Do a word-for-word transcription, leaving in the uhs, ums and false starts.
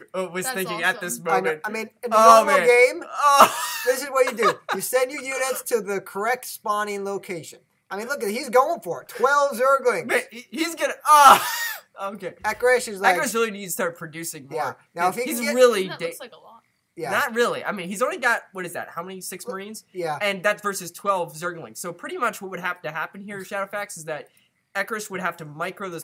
was That's thinking awesome. At this moment. I, I mean, in a oh, normal man. game, oh. this is what you do. You send your units to the correct spawning location. I mean, look at he's going for it. Twelve Zerglings. Man, he's gonna. Oh. Okay. Akresh is like. Akresh really needs to start producing more. Yeah. Now if he he's can get, really. That looks like a lot. Yeah. Not really. I mean, he's only got, what is that? How many? Six Marines? Yeah. And that's versus twelve Zerglings. So pretty much what would have to happen here, Shadowfax, is that Akresh would have to micro the